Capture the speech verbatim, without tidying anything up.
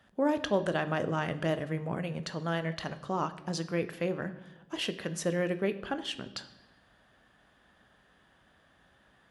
Were I told that I might lie in bed every morning until nine or ten o'clock as a great favor, I should consider it a great punishment.